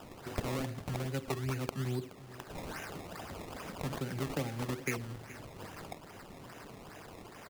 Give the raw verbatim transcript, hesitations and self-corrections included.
อะไรอะไรก็เป็นนี่ครับนูดส่วนอันที่สองก็จะเป็น